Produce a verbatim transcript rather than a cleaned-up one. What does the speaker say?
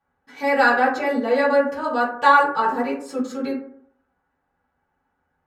हें रागाचें लयबद्ध वा ताल आधारीत सुटसुटीत